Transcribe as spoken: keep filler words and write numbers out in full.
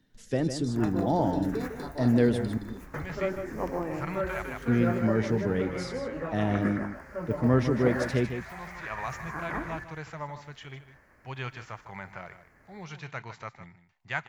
offensively long, and there's three commercial breaks, and the commercial breaks take... a vlastné pravidlá, ktoré sa vám osvedčili, podielte sa v komentári. Pomôžete tak ostatným. Ďakujem.